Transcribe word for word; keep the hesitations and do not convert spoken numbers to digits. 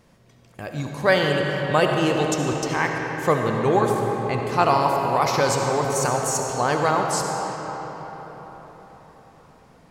Uh, Ukraine might be able to attack from the north and cut off Russia's north-south supply routes.